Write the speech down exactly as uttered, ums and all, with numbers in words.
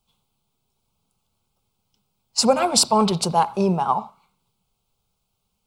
So when I responded to that email,